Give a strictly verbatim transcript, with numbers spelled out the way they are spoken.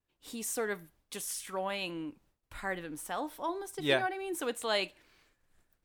he's sort of destroying part of himself almost, if yeah. you know what I mean. So it's like